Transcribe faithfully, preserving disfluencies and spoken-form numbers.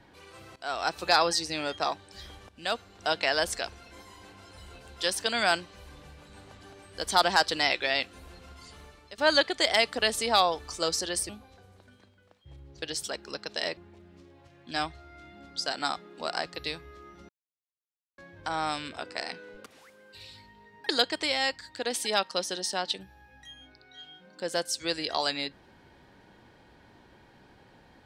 Oh, I forgot I was using repel. Nope. Okay, let's go. Just gonna run. That's how to hatch an egg, right? If I look at the egg, could I see how close it is to me? If I just like look at the egg? No? Is that not what I could do? Um, okay. If I look at the egg, could I see how close it is to hatching? Because that's really all I need.